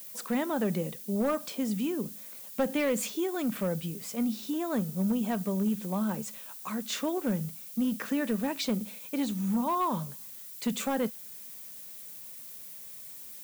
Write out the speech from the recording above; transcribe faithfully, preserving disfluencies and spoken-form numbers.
his grandmother did, warped his view. But there is healing for abuse and healing when we have believed lies. Our children need clear direction. It is wrong to try to